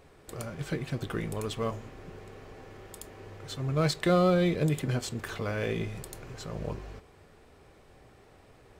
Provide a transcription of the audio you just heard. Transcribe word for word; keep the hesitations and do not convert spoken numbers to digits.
Uh, in fact, you can have the green one as well. So I'm a nice guy, and you can have some clay. So I want